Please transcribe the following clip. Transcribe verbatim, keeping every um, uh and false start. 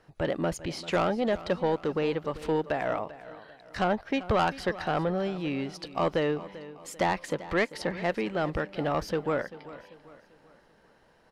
but it must be strong enough to hold the weight of a full barrel. Concrete blocks are commonly used, although stacks of bricks or heavy lumber can also work.